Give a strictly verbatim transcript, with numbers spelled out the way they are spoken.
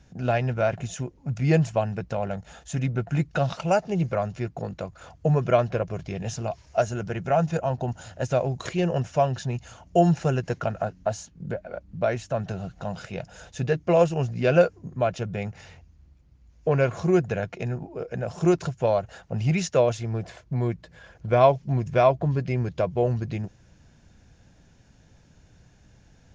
lyne werk so weens wanbetaling, so die publiek kan glad met die brandweer kontak om 'n brand te rapporteer. As hulle, as hulle by die brandweer aankom, is daar ook geen ontvangs nie om vir hulle te kan as bystand te kan gee. So dit plaas ons die hele Matjhabeng onder groot druk en in 'n groot gevaar, want hierdie stasie moet moet wel moet welkom bedien, moet Thabong bedien.